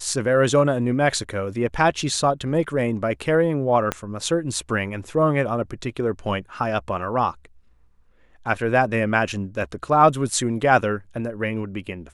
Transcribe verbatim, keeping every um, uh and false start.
of Arizona and New Mexico, the Apaches sought to make rain by carrying water from a certain spring and throwing it on a particular point high up on a rock. After that, they imagined that the clouds would soon gather and that rain would begin to